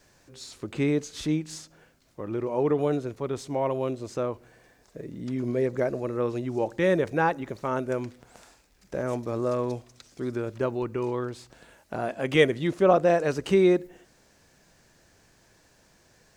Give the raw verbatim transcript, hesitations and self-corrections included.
for kids, sheets for little older ones and for the smaller ones. And so uh, you may have gotten one of those when you walked in. If not, you can find them down below through the double doors. Uh, again, if you fill out that as a kid,